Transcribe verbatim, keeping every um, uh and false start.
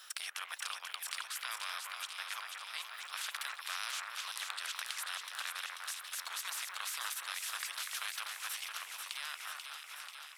keď je meteorologicky ustáva a zvláštne hej, avšak ten váš možno nebude až taký známy pre verejnosť. Skúsme si prosím vás teda vysvetliť, čo je to vôbec hydrológia.